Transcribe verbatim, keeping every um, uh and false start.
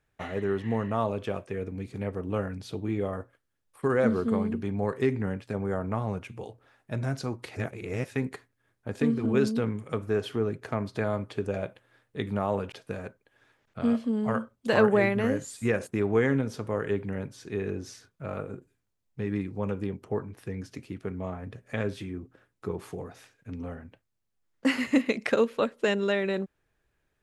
There is more knowledge out there than we can ever learn. So we are forever mm-hmm. going to be more ignorant than we are knowledgeable. And that's okay. I think I think mm-hmm. the wisdom of this really comes down to that acknowledge that uh, mm-hmm. our the our awareness. Yes, the awareness of our ignorance is uh, maybe one of the important things to keep in mind as you go forth and learn. Go forth and learn and